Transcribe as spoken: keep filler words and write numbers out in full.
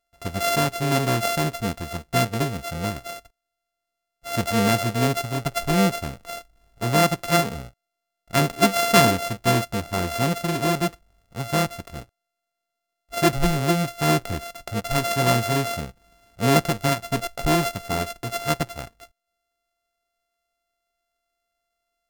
with a certain number of centimetres of dead leaves in each. Could be measured in interval between plants, or rather count them, and each size should both be horizontally ordered or vertically. Should we refocus contextualization and look at that which calls the forest as habitat?